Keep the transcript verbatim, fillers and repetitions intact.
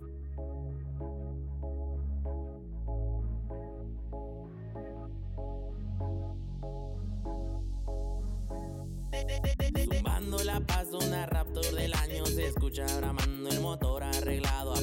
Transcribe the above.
Zumbando la paz, una Raptor del año se escucha bramando el motor arreglado.